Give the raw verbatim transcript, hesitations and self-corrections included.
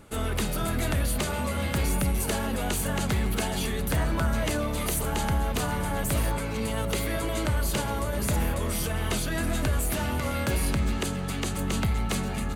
Только-только лишь малость за глазами прочитай мою слабость. Нет времени на жалость, уже ожиданно досталось.